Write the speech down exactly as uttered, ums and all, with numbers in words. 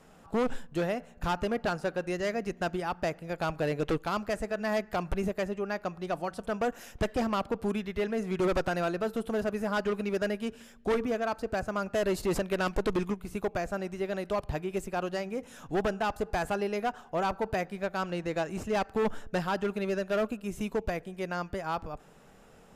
को जो है खाते में ट्रांसफर कर दिया जाएगा जितना भी आप पैकिंग का काम करेंगे। तो काम कैसे करना है, कंपनी से कैसे जुड़ना है, कंपनी का व्हाट्सएप नंबर तक के हम आपको पूरी डिटेल में इस वीडियो में बताने वाले। बस दोस्तों मेरे सभी से हाथ जोड़ के निवेदन है कि कोई भी अगर आपसे पैसा मांगता है रजिस्ट्रेशन के नाम पे तो बिल्कुल किसी को पैसा नहीं दीजिएगा, नहीं तो आप ठगी के शिकार हो जाएंगे। वो बंदा आपसे पैसा ले लेगा और आपको पैकिंग का काम नहीं देगा। इसलिए आपको मैं हाथ जोड़ के निवेदन कर रहा हूं कि किसी को पैकिंग के नाम पे आप